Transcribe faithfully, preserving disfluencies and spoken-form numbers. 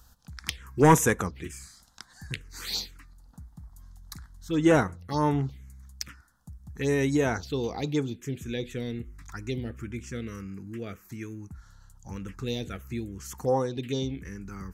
One second, please. So yeah, um, uh, yeah. So I gave the team selection. I gave my prediction on who I feel, on the players I feel will score in the game, and uh,